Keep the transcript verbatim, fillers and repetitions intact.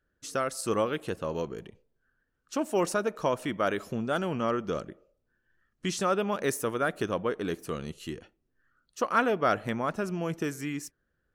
بیشتر سراغ کتابا بریم، چون فرصت کافی برای خوندن اونا رو داریم. پیشنهاد ما استفاده از کتابای الکترونیکیه، چون علاوه بر حمایت از محیط زیست،